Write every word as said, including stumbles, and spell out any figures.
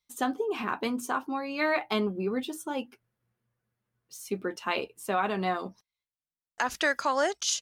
something happened sophomore year and we were just like super tight. So I don't know. After college,